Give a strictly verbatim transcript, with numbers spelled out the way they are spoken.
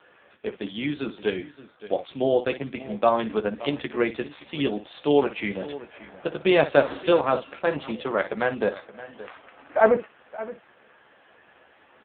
If the users do, what's more, they can be combined with an integrated sealed storage unit, but the B S S still has plenty to recommend it. I would, I would